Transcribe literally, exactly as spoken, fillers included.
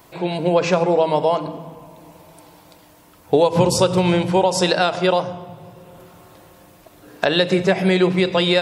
هو شهر رمضان، هو فرصة من فرص الآخرة التي تحمل في طياتها